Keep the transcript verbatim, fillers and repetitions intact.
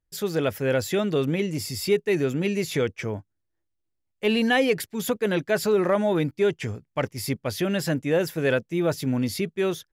de la Federación dos mil diecisiete y dos mil dieciocho. El I N A I expuso que en el caso del ramo veintiocho, participaciones a entidades federativas y municipios,